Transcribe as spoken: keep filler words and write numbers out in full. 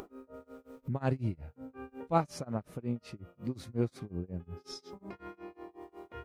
Maria, passa na frente dos meus problemas.